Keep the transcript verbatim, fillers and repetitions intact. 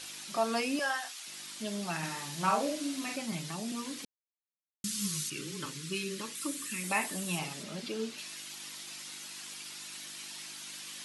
có lý á, nhưng mà nấu mấy cái này nấu nướng thì kiểu động viên đốc thúc hai bác ở nhà nữa chứ.